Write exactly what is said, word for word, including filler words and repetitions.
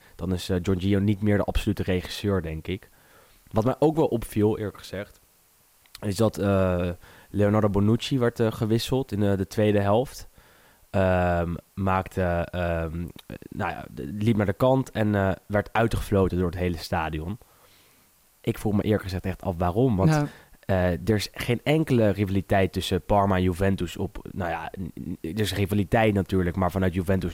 dan is uh, Giorgio niet meer de absolute regisseur, denk ik. Wat mij ook wel opviel, eerlijk gezegd, is dat uh, Leonardo Bonucci werd uh, gewisseld in uh, de tweede helft. Um, maakte, um, nou ja, liep naar de kant en uh, werd uitgefloten door het hele stadion. Ik vroeg me eerlijk gezegd echt af waarom, want nou. uh, er is geen enkele rivaliteit tussen Parma en Juventus op, nou ja, er is rivaliteit natuurlijk, maar vanuit Juventus